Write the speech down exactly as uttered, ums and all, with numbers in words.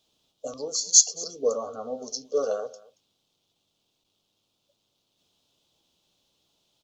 امروز هیچ توری با راهنما وجود دارد؟